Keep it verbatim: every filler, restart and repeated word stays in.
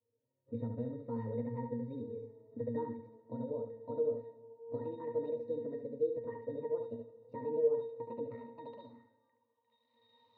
You shall burn with fire whatever has the disease, but the garment, or the warp, or the woof, or any article made of skin from which the disease departs when you have washed it, shall then be washed a second time, and be clean.